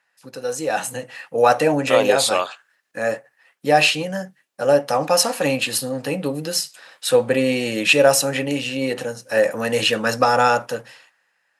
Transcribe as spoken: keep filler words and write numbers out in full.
fruta das I As, né? Ou até onde a I A Olha vai. só. É. E a China, ela está um passo à frente, isso não tem dúvidas, sobre geração de energia, trans- é, uma energia mais barata.